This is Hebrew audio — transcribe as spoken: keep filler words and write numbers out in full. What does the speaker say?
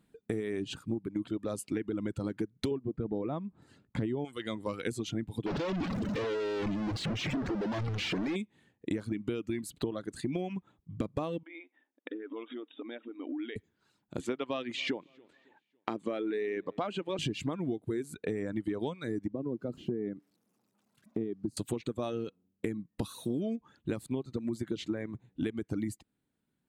שחתמו בניוקליר בלאסט, לייבל המטל הגדול ביותר בעולם, כיום וגם כבר עשר שנים פחות או יותר, משקיעים פה במאקר שני, יחד עם בר דרימס בתור להקת חימום, בברבי, והולך להיות שמח ומעולה. אז זה דבר ראשון. אבל בפעם שעברה שהשמענו ווקווייז, אני וירון דיברנו על כך שבסופו של דבר הם בחרו להפנות את המוזיקה שלהם למטליסטים.